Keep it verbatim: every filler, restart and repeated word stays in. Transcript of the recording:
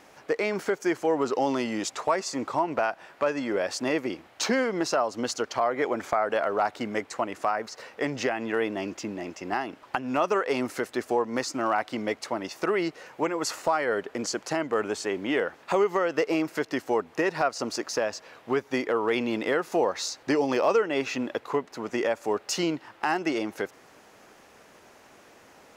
The AIM fifty-four was only used twice in combat by the U S Navy. Two missiles missed their target when fired at Iraqi MiG twenty-fives in January nineteen ninety-nine. Another AIM fifty-four missed an Iraqi MiG twenty-three when it was fired in September the same year. However, the AIM fifty-four did have some success with the Iranian Air Force, the only other nation equipped with the F fourteen and the AIM fifty-four.